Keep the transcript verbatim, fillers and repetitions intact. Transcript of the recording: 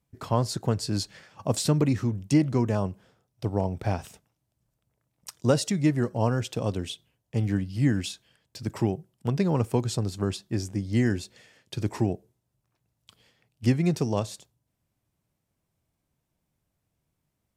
the consequences of somebody who did go down the wrong path. Lest you give your honors to others and your years to the cruel. One thing I want to focus on this verse is the years to the cruel. Giving into lust